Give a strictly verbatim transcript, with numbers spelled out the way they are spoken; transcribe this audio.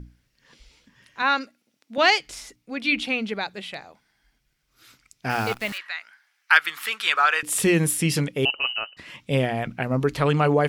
Um, what would you change about the show, uh, if anything? I've been thinking about it since season eight, and I remember telling my wife